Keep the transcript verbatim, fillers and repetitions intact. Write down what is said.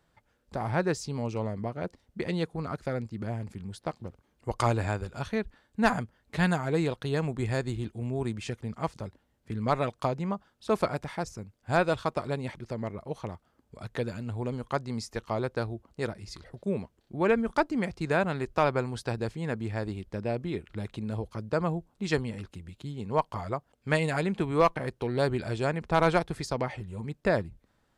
تعهد سيمون جولان باغيت بأن يكون أكثر انتباها في المستقبل. وقال هذا الأخير: نعم، كان علي القيام بهذه الأمور بشكل أفضل. في المرة القادمة سوف أتحسن. هذا الخطأ لن يحدث مرة أخرى. وأكد أنه لم يقدم استقالته لرئيس الحكومة، ولم يقدم اعتذارا للطلبة المستهدفين بهذه التدابير، لكنه قدمه لجميع الكيبيكيين وقال: ما إن علمت بواقع الطلاب الأجانب تراجعت في صباح اليوم التالي.